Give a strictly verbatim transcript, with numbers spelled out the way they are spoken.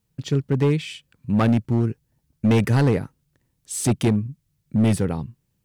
Arunachal Pradesh, Manipur, Meghalaya, Sikkim, Mizoram.